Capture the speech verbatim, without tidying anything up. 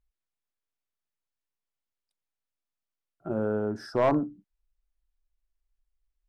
Ee, şu an